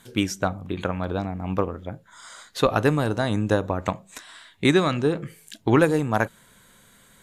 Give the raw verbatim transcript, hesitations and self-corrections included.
Piece தான் அப்படின்ற மாதிரி தான் நான் நம்பப்படுறேன். ஸோ அதே மாதிரி தான் இந்த பாட்டம். இது வந்து உலகை மற